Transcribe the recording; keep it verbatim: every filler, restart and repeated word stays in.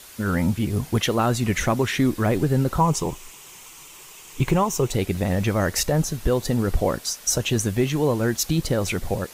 mirroring view, which allows you to troubleshoot right within the console. You can also take advantage of our extensive built-in reports, such as the Visual Alerts Details report,